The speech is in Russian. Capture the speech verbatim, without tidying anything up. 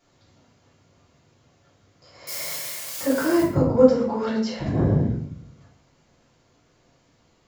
какая погода в городе